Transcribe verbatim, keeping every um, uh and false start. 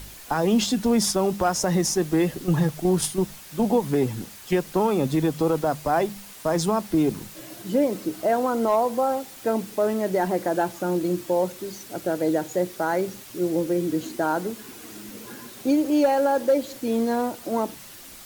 a instituição passa a receber um recurso do governo. Tia Tonha, diretora da P A I, faz um apelo. Gente, é uma nova campanha de arrecadação de impostos através da Cefaz e o governo do estado, e, e ela destina uma